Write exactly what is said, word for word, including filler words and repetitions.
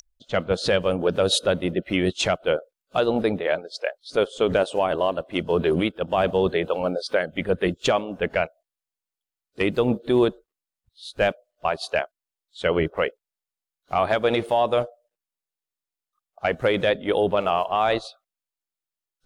chapter seven without studying the previous chapter, I don't think they understand. So, so that's why a lot of people, they read the Bible, they don't understand because they jump the gun. They don't do it step by step. Shall we pray? Our Heavenly Father, I pray that you open our eyes